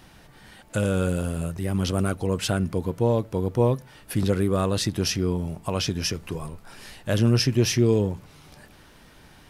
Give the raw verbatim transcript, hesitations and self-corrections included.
eh, diguem, es va anar col·lapsant a poc a poc, a poc a poc, fins a arribar a la situació, a la situació actual. És una situació